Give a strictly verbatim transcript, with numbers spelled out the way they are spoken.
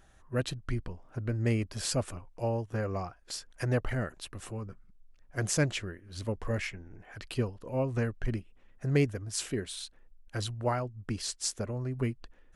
Wretched people had been made to suffer all their lives, and their parents before them, and centuries of oppression had killed all their pity and made them as fierce as wild beasts that only wait